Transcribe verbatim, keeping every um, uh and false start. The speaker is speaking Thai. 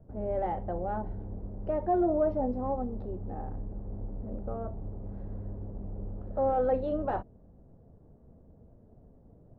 โอเคแหละแต่ว่าแกก็รู้ว่าฉันชอบอังกฤษนะฉันก็เออแล้วยิ่งแบบ